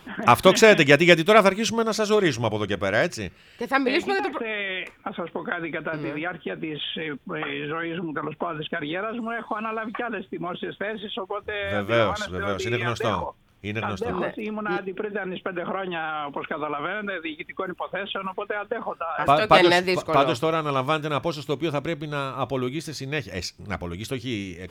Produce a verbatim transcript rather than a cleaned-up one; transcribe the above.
Αυτό ξέρετε γιατί, γιατί τώρα θα αρχίσουμε να σας ορίσουμε από εδώ και πέρα, έτσι. Και θα μιλήσουμε ε, για το... Να σας πω κάτι, κατά mm. τη διάρκεια της ε, ζωής μου, τέλος πάντων της καριέρας μου, έχω αναλάβει κι άλλες δημόσιες θέσεις, οπότε... Βεβαίως, βεβαίως, είναι γνωστό. Αντέχω. Είναι γνωστό. Αντέχω, ήμουν αντιπρίτανης πέντε χρόνια, όπως καταλαβαίνετε, διοικητικών υποθέσεων, οπότε αντέχω τα... Αυτό Πά, και είναι δύσκολο. Πάντως τώρα αναλαμβάνετε ένα πόσο στο οποίο θα πρέπει να απολογίσετε συνέχεια. Ε, να απολογίσετε όχι